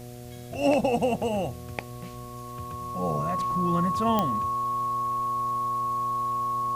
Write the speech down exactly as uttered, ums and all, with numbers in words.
Oh, oh, that's cool on its own.